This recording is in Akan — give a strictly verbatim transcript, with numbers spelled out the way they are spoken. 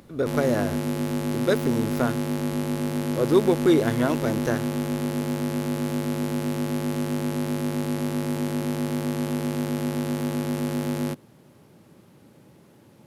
bɛkwae a bɛfa nifa ɔdze wo bɔkɔi ahwea nkwanta